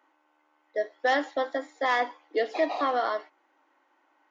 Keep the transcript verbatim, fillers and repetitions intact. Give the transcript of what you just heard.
The first was the south-eastern part of